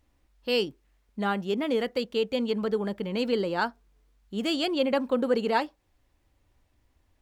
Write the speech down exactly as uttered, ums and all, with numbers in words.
Hey, நான் என்ன நிறத்தைக் கேட்டேன் என்பது உனக்கு நினைவில்லையா? இதை ஏன் என்னிடம் கொண்டு வருகிறாய்?